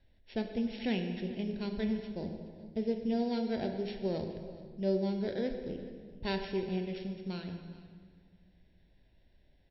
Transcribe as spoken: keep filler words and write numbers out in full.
something strange and incomprehensible, as if no longer of this world, no longer earthly, passed through Andersen's mind.